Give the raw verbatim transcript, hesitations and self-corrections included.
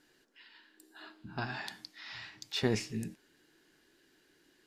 哎，确实。